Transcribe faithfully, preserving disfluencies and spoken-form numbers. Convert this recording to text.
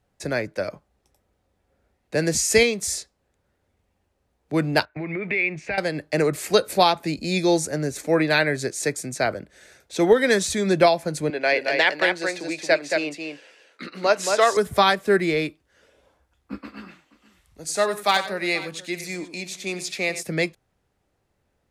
tonight, though, then the Saints would not would move to eight and seven, and it would flip-flop the Eagles and the 49ers at six and seven. So we're going to assume the Dolphins win tonight, tonight and that and brings, that brings us to week seventeen. seventeen. Let's, Let's start with five thirty-eight. Let's start with five thirty-eight, which gives you each team's chance to make